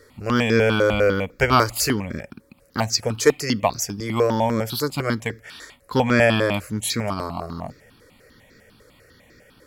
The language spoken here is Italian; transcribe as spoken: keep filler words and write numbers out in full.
eh, preparazione, anzi concetti di base, dico sostanzialmente come funziona